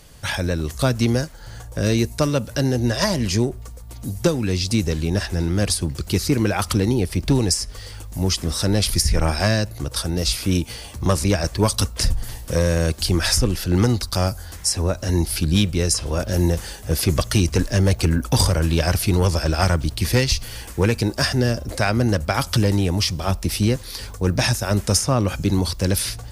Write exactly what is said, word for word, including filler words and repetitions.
المرحلة القادمة يتطلب أن نعالجوا دولة جديدة اللي نحن نمارسوا بكثير من العقلانية في تونس، مش مدخلناش في صراعات، ما دخلناش في مضيعة وقت كما حصل في المنطقة سواء في ليبيا سواء في بقية الأماكن الأخرى اللي عارفين وضع العربي كيفاش، ولكن احنا تعاملنا بعقلانية مش بعاطفية، والبحث عن تصالح بين مختلف